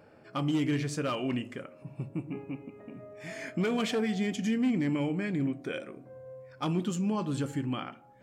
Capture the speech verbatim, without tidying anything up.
A minha igreja será única. Não acharei diante de mim nem Maomé nem Lutero. Há muitos modos de afirmar.